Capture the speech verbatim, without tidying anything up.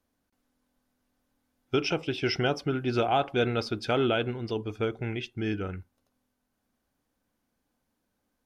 Wirtschaftliche Schmerzmittel dieser Art werden das soziale Leiden unserer Bevölkerung nicht mildern.